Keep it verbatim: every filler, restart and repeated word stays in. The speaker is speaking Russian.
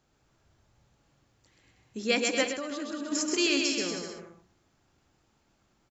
я тебя тоже жду встречу